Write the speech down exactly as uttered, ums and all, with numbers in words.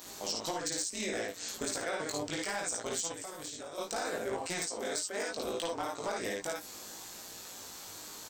so come gestire questa grave complicanza, quali sono i farmaci da adottare. Abbiamo chiesto all'esperto, al dottor Marco Marietta,